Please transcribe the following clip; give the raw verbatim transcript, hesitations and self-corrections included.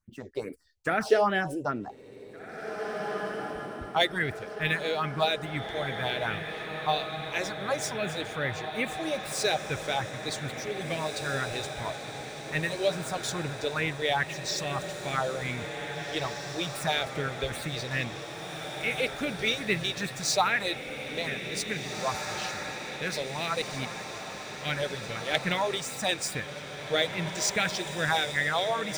game. Josh Allen hasn't done that. I agree with you, and I'm glad that you pointed that out. Uh, as it relates to Leslie Frazier, if we accept the fact that this was truly voluntary on his part, and that it wasn't some sort of delayed reaction, soft firing, you know, weeks after their season ended, it, it could be that he just decided, man, this is going to be rough this year. There's a lot of heat on everybody. I can already sense it, right, in the discussions we're having. I can already